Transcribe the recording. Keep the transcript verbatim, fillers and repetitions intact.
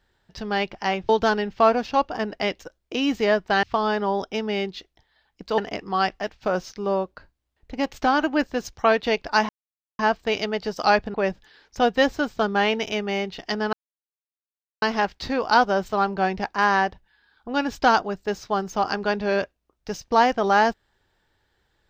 to make a all done in Photoshop, and it's easier than final image. It's all it might at first look. To get started with this project, I have the images open with. So this is the main image, and then I have two others that I'm going to add. I'm going to start with this one, so I'm going to display the last